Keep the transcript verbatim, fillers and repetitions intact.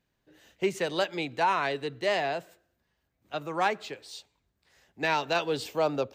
He said, let me die the death of the righteous. Now, that was from the